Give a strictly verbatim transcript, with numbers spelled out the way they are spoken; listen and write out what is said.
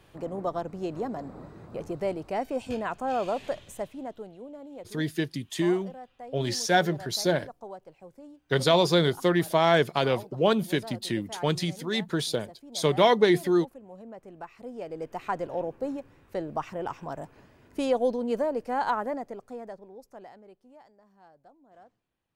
جنوب غربي اليمن. يأتي ذلك في حين اعترضت سفينة يونانية three fifty-two, only seven percent. Gonzales landed thirty-five out of one fifty-two, twenty-three percent. So Dog Bay through. في المهمة البحرية للاتحاد الأوروبي في البحر الأحمر. في غضون ذلك أعلنت القيادة الوسطى الأمريكية أنها دمرت